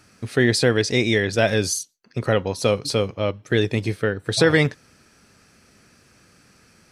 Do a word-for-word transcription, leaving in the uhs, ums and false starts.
for your service, eight years. That is incredible. So, so uh, really thank you for, for serving.